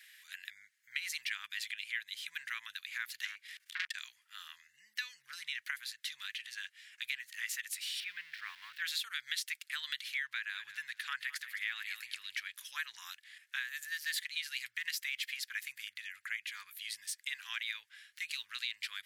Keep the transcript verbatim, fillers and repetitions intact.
an amazing job, as you're going to hear in the human drama that we have today, Pluto. Um, don't really need to preface it too much. It is a, again, it, I said it's a human drama. There's a sort of mystic element here, but uh, within the context of reality, I think you'll enjoy quite a lot. Uh, this, this could easily have been a stage piece, but I think they did a great job of using this in audio. I think you'll really enjoy